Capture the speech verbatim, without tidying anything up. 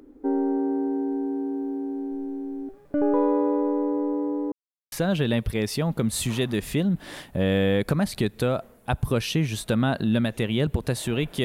Ça, j'ai l'impression, comme sujet de film, euh, comment est-ce que tu as approché justement le matériel pour t'assurer que